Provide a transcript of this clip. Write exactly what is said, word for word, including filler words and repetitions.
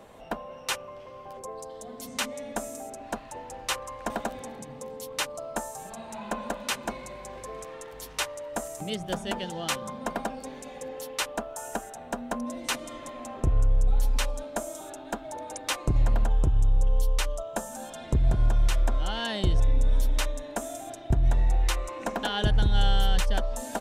Missed the second one. Nice. Naalat ang uh, shot.